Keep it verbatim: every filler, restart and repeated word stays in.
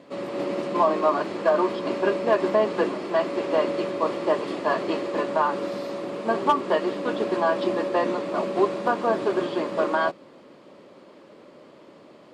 Molimo vas da ručni prtljag bezbedno smestite ispod sedišta ispred vas. Na svom sedištu ćete naći bezbednosna uputstva koja sadrže informacije